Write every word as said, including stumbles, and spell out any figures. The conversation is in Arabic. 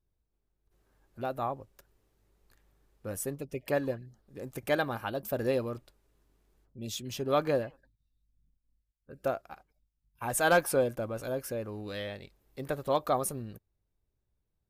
لا ده عبط. بس انت بتتكلم انت بتتكلم عن حالات فرديه برضه، مش مش الوجه ده. انت هسألك سؤال، طب هسألك سؤال، هو يعني انت تتوقع مثلا